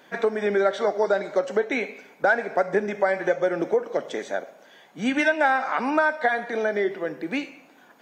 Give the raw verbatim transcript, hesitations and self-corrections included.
తొమ్మిది ఎనిమిది లక్షలు ఒక్కో దానికి ఖర్చు పెట్టి దానికి పద్దెనిమిది పాయింట్ డెబ్బై రెండు కోట్లు ఖర్చు చేశారు. ఈ విధంగా అన్నా క్యాంటీన్లు అనేటువంటివి